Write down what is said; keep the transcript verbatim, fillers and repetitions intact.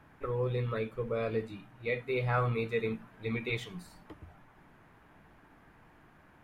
role in microbiology, yet they have major limitations.